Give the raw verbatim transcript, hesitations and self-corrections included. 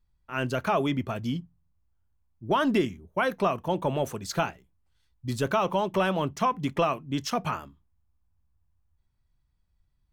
and jackal wey be padi. One day, white cloud come comot for the sky. The jackal come climb on top the cloud, dey chop am.